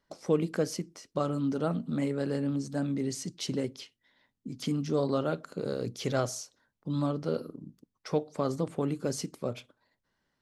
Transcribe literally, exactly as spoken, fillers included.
folik asit barındıran meyvelerimizden birisi çilek. İkinci olarak e, kiraz. Bunlarda çok fazla folik asit var.